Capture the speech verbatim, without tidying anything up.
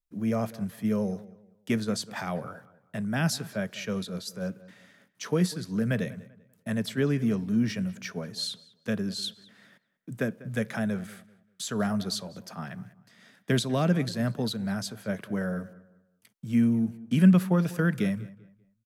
we often feel gives us power. And Mass Effect shows us that choice is limiting, and it's really the illusion of choice that is that that kind of surrounds us all the time. There's a lot of examples in Mass Effect where you, even before the third game,